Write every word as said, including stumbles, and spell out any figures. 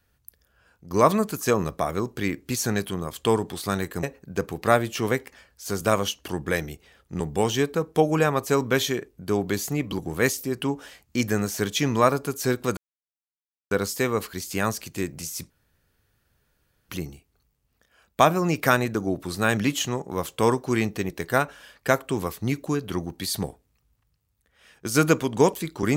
Главната цел на Павел при писането на второ послание към е да поправи човек, създаващ проблеми, но Божията по-голяма цел беше да обясни благовестието и да насърчи младата църква да расте в християнските дисциплини. Павел ни кани да го опознаем лично във второ Коринтяни така, както в никое друго писмо. За да подготви Коринтяните